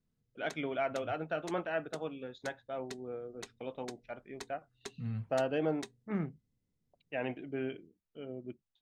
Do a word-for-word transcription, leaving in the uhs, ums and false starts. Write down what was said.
الاكل والقعده والقعده، انت طول ما انت قاعد بتاكل سناكس بقى وشوكولاته ومش عارف ايه وبتاع. مم. فدايما يعني ب... ب...